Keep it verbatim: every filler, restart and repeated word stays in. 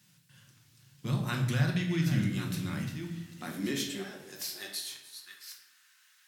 Well, I'm glad to be with you again tonight. I've missed you. It's, it's